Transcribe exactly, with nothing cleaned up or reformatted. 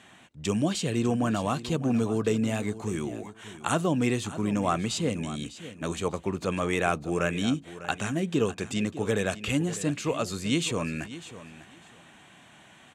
Njomo aciarĩirwo mwena wa Kiambu mĩgũnda-inĩ ya Gĩkũyũ. Athomeire cukuru-inĩ wa Mĩceni na gũcoka kũruta mawĩra ngũrani atanaingĩra ũteti-inĩ kũgerera Kenya Central Association